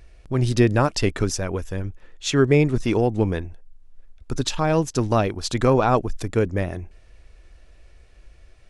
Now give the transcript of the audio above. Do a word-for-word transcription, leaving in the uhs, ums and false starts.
When he did not take Cosette with him, she remained with the old woman, but the child's delight was to go out with the good man.